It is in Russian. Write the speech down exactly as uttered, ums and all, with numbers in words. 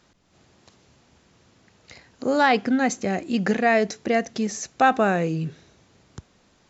лайк настя играют в прятки с папой